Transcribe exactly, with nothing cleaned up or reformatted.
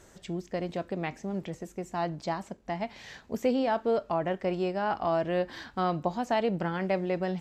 Choose करें जो आपके मैक्सिमम ड्रेसेस के साथ जा सकता है, उसे ही आप ऑर्डर करिएगा। और बहुत सारे ब्रांड अवेलेबल हैं,